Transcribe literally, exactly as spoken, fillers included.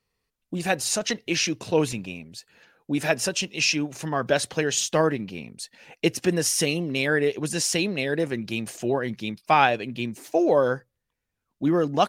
we've had such an issue closing games. We've had such an issue from our best players starting games. It's been the same narrative. It was the same narrative in game four and game five. In game four, we were lucky